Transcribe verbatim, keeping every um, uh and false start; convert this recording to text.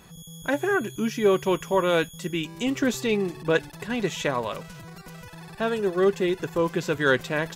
I found Ushio Totora to be interesting, but kinda shallow. Having to rotate the focus of your attacks